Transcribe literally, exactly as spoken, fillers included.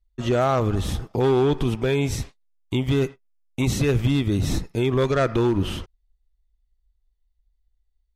de árvores ou outros bens inservíveis em logradouros.